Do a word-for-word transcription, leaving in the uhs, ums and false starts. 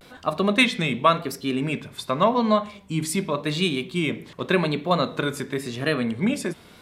Автоматичний банківський ліміт встановлено, і всі платежі, які отримані понад тридцять тисяч гривень в місяць,